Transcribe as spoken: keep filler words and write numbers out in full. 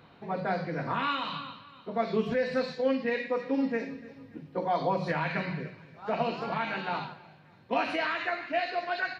पता कि हाँ, तो कहा दूसरे शख्स कौन थे? तो तुम थे। तो कहा गौसे आजम थे। कहो सुभान अल्लाह, गौसे आजम थे जो मदद